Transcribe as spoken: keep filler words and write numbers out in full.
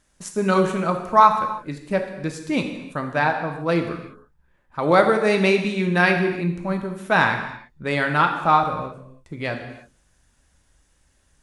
The notion of profit is kept distinct from that of labor. However they may be united in point of fact, they are not thought of together.